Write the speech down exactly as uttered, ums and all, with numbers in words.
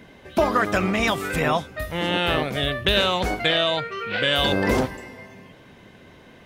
Bogart the mail, Phil. Oh, Bill, Bill, Bill.